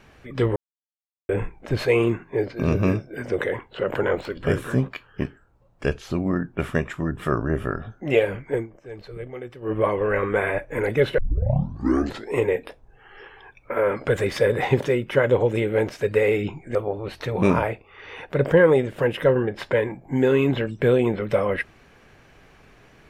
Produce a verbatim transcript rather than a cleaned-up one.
The the saying is, is, mm-hmm. is, is okay. So I pronounced it river. I think it, that's the word, the French word for river. Yeah, and, and so they wanted to revolve around that, and I guess there's in it. Uh, but they said if they tried to hold the events today, the level was too mm. high. But apparently the French government spent millions or billions of dollars